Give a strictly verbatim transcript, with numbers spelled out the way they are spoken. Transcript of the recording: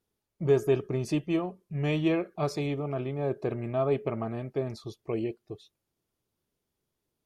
Desde el principio, Meyer ha seguido una línea determinada y permanente en sus proyectos.